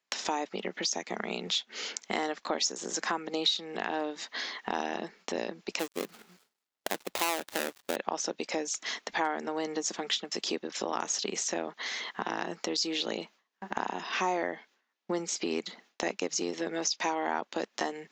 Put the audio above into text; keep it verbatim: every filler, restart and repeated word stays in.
five meter per second range. And of course, this is a combination of uh, the because of the power curve, but also because the power in the wind is a function of the cubic velocity. So uh, there's usually a higher wind speed that gives you the most power output than